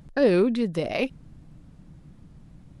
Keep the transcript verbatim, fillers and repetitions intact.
Oh, did they?